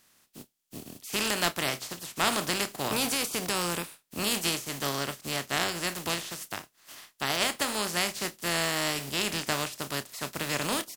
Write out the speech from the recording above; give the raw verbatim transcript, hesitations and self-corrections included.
сильно напрячься, потому что мама далеко. Не десять долларов. Не десять долларов, нет, а где-то больше ста. Поэтому, значит, ей для того, чтобы это все провернуть,